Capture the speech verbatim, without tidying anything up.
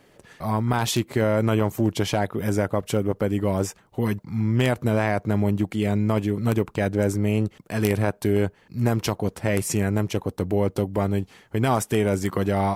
A másik nagyon furcsaság ezzel kapcsolatban pedig az, hogy miért ne lehetne mondjuk ilyen nagy, nagyobb kedvezmény elérhető nem csak ott helyszínen, nem csak ott a boltokban, hogy, hogy ne azt érezzük, hogy a,